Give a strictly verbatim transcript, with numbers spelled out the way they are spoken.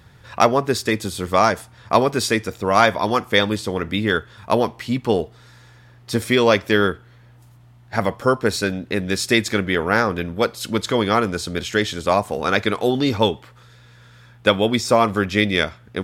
I want this state to survive. I want this state to thrive. I want families to want to be here. I want people to feel like they're have a purpose and, and this state's going to be around. And what's what's going on in this administration is awful. And I can only hope that what we saw in Virginia and